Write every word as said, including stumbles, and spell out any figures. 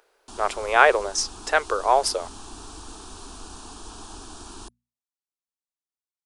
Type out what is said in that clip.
Not only idleness, temper also.